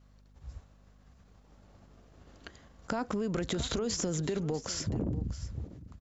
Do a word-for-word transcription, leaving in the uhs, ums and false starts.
как выбрать устройство sberbox